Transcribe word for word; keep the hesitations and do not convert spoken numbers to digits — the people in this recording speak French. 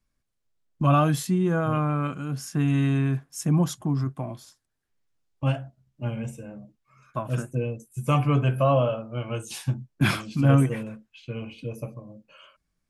Bon, la Russie, Ouais, euh, c'est c'est Moscou, je pense. ouais, ouais, ouais, c'est, ouais, Parfait. c'était c'était simple au départ. euh, ouais, vas-y, vas-y, je te Ben laisse, oui. euh, je te, je te laisse la parole.